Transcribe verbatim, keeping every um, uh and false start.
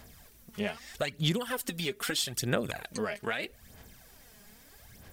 Yeah. Like, you don't have to be a Christian to know that. Right. Right?